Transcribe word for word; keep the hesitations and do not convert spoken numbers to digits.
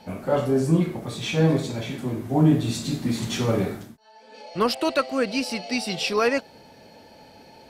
Каждый из них по посещаемости насчитывает более десяти тысяч человек. Но что такое десять тысяч человек